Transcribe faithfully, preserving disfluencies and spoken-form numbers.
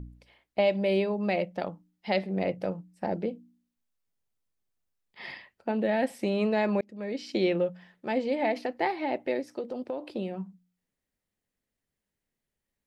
É meio metal, heavy metal, sabe? Quando é assim, não é muito meu estilo. Mas de resto, até rap eu escuto um pouquinho.